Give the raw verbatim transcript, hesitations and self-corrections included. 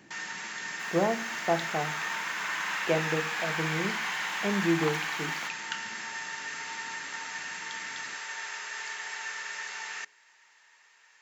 Bras Basah, Gambas Avenue, and Dido Street.